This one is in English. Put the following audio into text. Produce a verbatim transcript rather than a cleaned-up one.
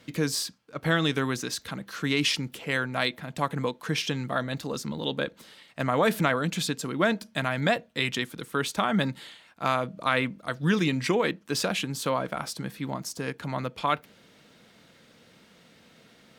because apparently there was this kind of creation care night, kind of talking about Christian environmentalism a little bit. And my wife and I were interested, so we went, and I met A J for the first time, and uh, I, I really enjoyed the session, so I've asked him if he wants to come on the pod.